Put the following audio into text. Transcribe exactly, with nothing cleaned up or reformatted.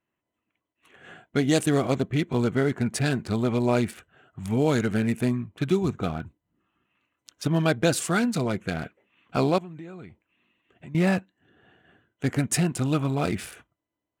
But yet there are other people that are very content to live a life void of anything to do with God. Some of my best friends are like that. I love them dearly. And yet they're content to live a life